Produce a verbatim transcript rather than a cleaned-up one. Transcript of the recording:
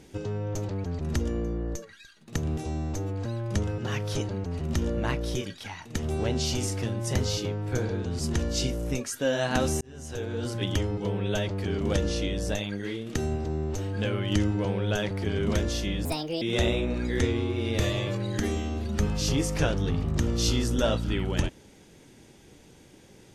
My kitten, my kitty cat, when she's content she purrs. She thinks the house is hers, but you won't like her when she's angry. No, you won't like her when she's angry, angry, angry. She's cuddly, she's lovely when